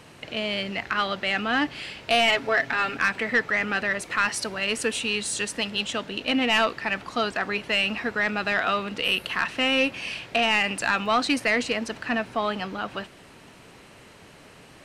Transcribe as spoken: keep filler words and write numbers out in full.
in Alabama, and where um, after her grandmother has passed away, so she's just thinking she'll be in and out, kind of close everything. Her grandmother owned a cafe, and um, while she's there she ends up kind of falling in love with